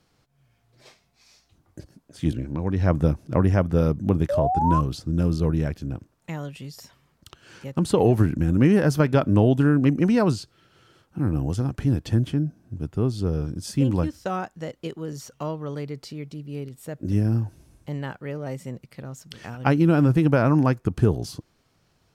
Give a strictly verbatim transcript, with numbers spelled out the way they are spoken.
Excuse me. I already have the, I already have the, what do they call it? The nose. The nose is already acting up. Allergies. Yep. I'm so over it, man. Maybe as I've gotten older, maybe, maybe I was, I don't know, was I not paying attention? But those, uh, it seemed like. You thought that it was all related to your deviated septum. Yeah. And not realizing it could also be allergies. I, you know, and the thing about it, I don't like the pills.